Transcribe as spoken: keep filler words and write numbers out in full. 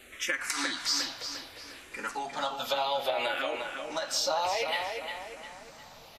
Check for leaks. Gonna open up the valve on the outlet side.